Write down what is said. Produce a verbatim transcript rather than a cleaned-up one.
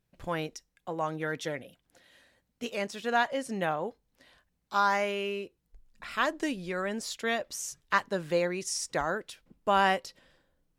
point along your journey? The answer to that is no. I had the urine strips at the very start, but